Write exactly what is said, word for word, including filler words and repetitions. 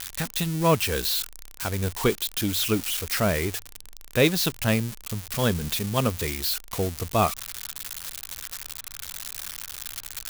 Captain Rogers, having equipped two sloops for trade, Davis obtained employment in one of these, called the Buck.